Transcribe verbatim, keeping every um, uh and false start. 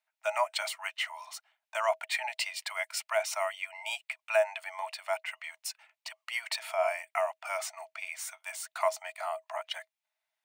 They're not just rituals, they're opportunities to express our unique blend of emotive attributes to beautify our personal piece of this cosmic art project.